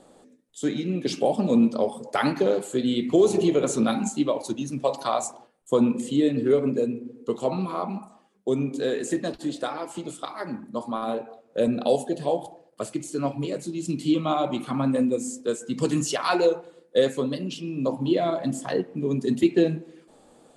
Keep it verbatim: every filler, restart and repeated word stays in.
zu Ihnen gesprochen und auch danke für die positive Resonanz, die wir auch zu diesem Podcast von vielen Hörenden bekommen haben. Und äh, es sind natürlich da viele Fragen nochmal äh, aufgetaucht. Was gibt es denn noch mehr zu diesem Thema? Wie kann man denn das, das, die Potenziale äh, von Menschen noch mehr entfalten und entwickeln?